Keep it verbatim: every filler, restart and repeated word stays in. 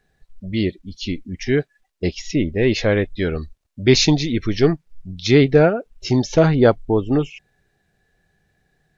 bir, iki, üçü eksi ile işaretliyorum. Beşinci ipucum, Ceyda timsah yapbozunu